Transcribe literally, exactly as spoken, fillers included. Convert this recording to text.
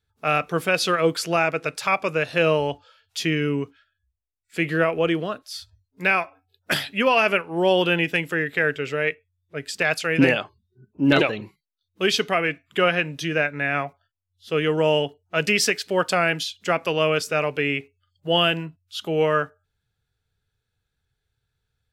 uh, Professor Oak's lab at the top of the hill to figure out what he wants. Now, you all haven't rolled anything for your characters, right? Like stats or anything? No, nothing. No. Well, you should probably go ahead and do that now. So you'll roll a d six four times, drop the lowest. That'll be one, score.